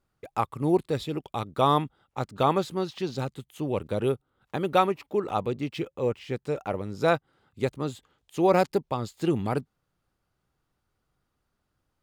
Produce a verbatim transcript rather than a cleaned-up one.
اکھنوٗر تحصیلُک اکھ گام اَتھ گامس منٛز چھِ زٕ ہتھ تہٕ ژور گرٕ اَمہِ گامٕچ کُل آبٲدی چھِ أٹھ شیٚتھ تہٕ ارونزاہ، یَتھ منٛز ژور ہتھ تہٕ پانٛژتٕرہ مرد